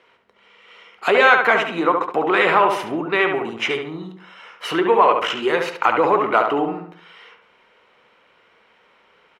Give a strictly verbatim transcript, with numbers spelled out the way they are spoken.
A já každý rok podléhal svůdnému líčení, sliboval příjezd a dohodl datum,